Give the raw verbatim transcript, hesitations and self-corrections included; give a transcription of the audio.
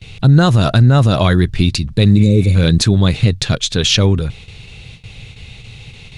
Another, another, I repeated, bending over her until my head touched her shoulder.